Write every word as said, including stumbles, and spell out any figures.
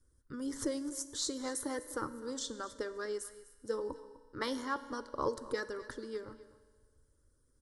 Methinks she has had some vision of their ways, though mayhap not altogether clear.